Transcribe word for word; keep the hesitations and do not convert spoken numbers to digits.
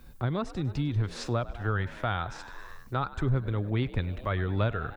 I must indeed have slept very fast, not to have been awakened by your letter.